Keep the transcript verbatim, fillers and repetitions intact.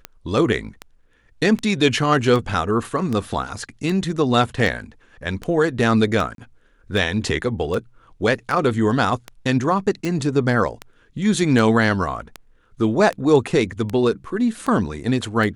Loading. Empty the charge of powder from the flask into the left hand and pour it down the gun. Then take a bullet, wet out of your mouth, and drop it into the barrel, using no ramrod. The wet will cake the bullet pretty firmly in its right